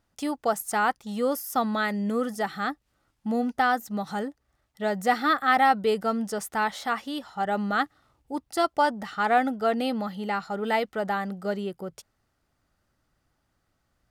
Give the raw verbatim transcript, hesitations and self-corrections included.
मृत्युपश्चात् यो सम्मान नुरजहाँ, मुमताज महल र जहाँआरा बेगम जस्ता शाही हरममा उच्च पद धारण गर्ने महिलाहरूलाई प्रदान गरिएको थियो।